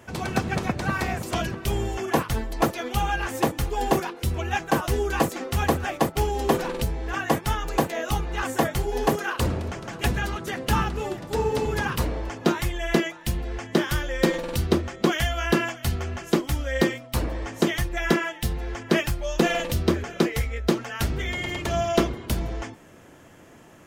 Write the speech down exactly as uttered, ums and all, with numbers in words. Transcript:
Con lo que te trae soltura, pa' que mueva la cintura, con letra dura, sin puerta y pura. Dale mami que don te asegura que esta noche está tu cura. Bailen, dale, muevan, suden, sientan el poder del reggaetón latino.